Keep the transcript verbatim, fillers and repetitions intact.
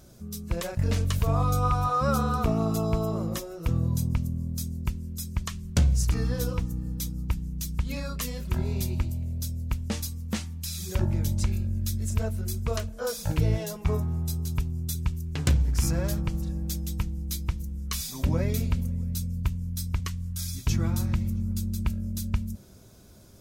that I could follow. Still, you give me no guarantee. It's nothing but a gamble. Except the way you try.